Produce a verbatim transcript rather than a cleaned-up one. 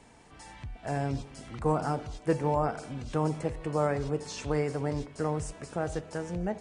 um, go out the door, don't have to worry which way the wind blows, because it doesn't matter.